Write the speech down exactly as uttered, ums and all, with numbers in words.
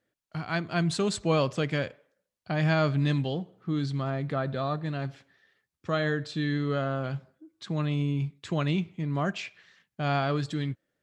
I- I'm I'm so spoiled. It's like a I have Nimble, who's my guide dog, and I've prior to uh, twenty twenty in March, uh, I was doing